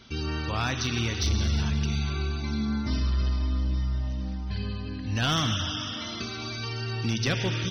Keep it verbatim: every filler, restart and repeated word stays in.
kwa ajili ya jina lake. Naam, nijapo